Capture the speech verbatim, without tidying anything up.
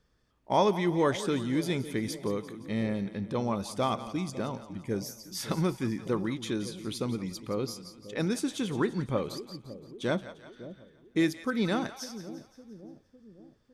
All of you who are still using Facebook and, and don't want to stop, please don't, because some of the, the reaches for some of these posts, and this is just written posts, Jeff, is pretty nuts.